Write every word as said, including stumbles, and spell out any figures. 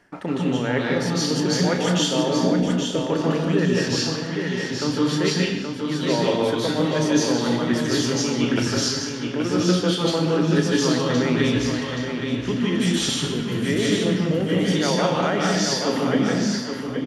Átomos moléculas, você pode estudar o comportamento deles. Então, se você isola, você tomando decisões, decisões químicas, todas as pessoas tomando decisões também, tudo isso, veja um ponto inicial lá atrás,